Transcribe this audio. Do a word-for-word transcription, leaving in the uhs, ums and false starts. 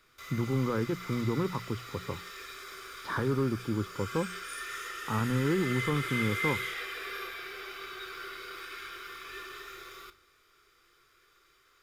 누군가에게 존경을 받고 싶어서, 자유를 느끼고 싶어서 아내의 우선순위에서